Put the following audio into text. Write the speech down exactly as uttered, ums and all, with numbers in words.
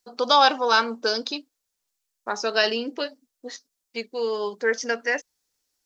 toda hora eu vou lá no tanque, faço água limpa, fico torcendo até